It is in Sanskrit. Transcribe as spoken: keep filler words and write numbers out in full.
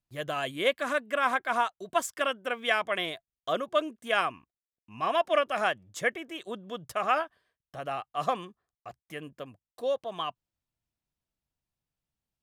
यदा एकः ग्राहकः उपस्करद्रव्यापणे अनुपङ्क्त्यां मम पुरतः झटिति उद्बुद्धः तदा अहम् अत्यन्तं कोपमाप्तवान्।